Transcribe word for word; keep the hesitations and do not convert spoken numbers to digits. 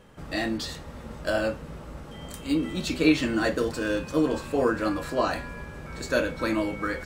And uh, in each occasion I built a, a little forge on the fly, just out of plain old bricks.